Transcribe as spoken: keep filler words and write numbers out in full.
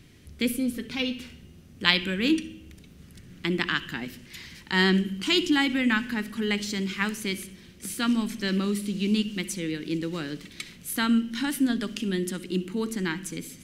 This is the Tate Library and the archive. Um, Tate Library and Archive collection houses some of the most unique material in the world. Some personal documents of important artists,